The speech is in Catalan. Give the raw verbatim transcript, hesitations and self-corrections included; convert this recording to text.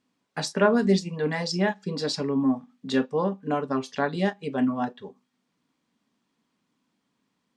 Es troba des d'Indonèsia fins a Salomó, Japó, nord d'Austràlia i Vanuatu.